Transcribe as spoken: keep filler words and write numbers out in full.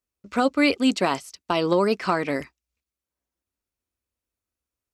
Appropriately Dressed by Lori Carter.